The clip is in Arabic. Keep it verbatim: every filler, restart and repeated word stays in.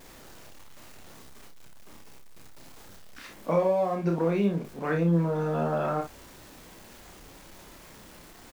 اه عند ابراهيم ابراهيم آه،